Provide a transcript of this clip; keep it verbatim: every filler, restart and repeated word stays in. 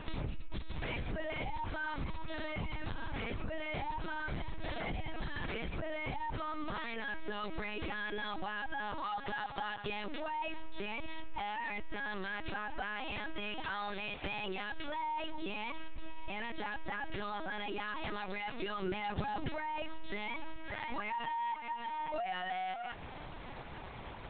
So break on the wall, the whole club fucking wasted. Every time I drop, I am the only thing you're playing. And I drop top jewels on a yacht in my rearview mirror racing. Where